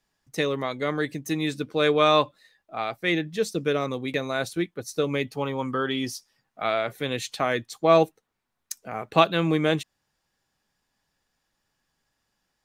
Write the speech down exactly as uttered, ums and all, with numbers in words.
Taylor Montgomery continues to play well. Uh, faded just a bit on the weekend last week, but still made twenty-one birdies. Uh, finished tied twelfth. Uh, Putnam, we mentioned.